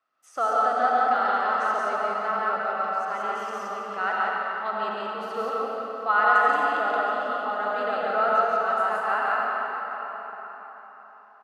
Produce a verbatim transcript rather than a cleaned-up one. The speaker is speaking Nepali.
सल्तनतकालका सबैभन्दा प्रभावशाली सङ्गीतकार अमीर खुसरो फारसी, तुर्की, अरबी र ब्रज भाषाका